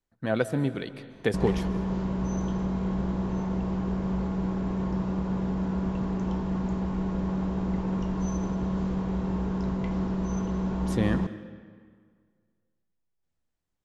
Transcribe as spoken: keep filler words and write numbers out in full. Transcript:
Me hablas en mi break. Te escucho. Sí.